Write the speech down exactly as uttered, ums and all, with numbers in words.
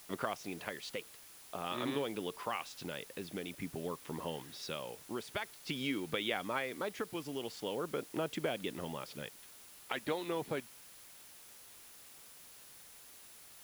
across the entire state. Uh, mm-hmm. I'm going to La Crosse tonight, as many people work from home. So respect to you. But, yeah, my, my trip was a little slower, but not too bad getting home last night. I don't know if I